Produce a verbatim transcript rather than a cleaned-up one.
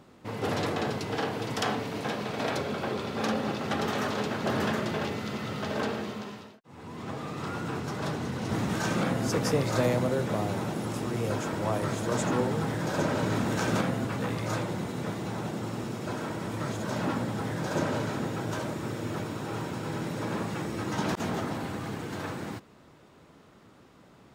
Six inch diameter by three inch wide thrust roller.